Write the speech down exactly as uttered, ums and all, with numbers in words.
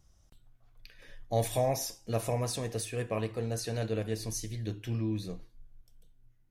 En France, la formation est assurée par l'École nationale de l'aviation civile de Toulouse.